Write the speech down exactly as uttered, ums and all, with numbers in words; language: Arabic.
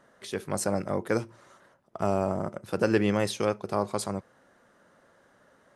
يكشف مثلا او كده. آه، فده اللي بيميز شوية القطاع الخاص عن